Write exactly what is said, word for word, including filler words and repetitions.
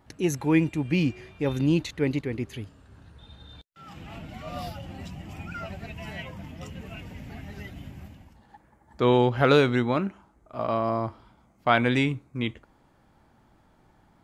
is going to be of NEET twenty twenty-three. So hello everyone, uh, finally NEET